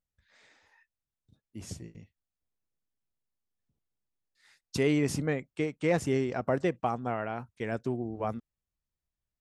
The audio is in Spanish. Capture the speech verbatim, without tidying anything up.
Y sí. Che, y decime, ¿qué, qué hacías? Aparte de Panda, ¿verdad? Que era tu banda.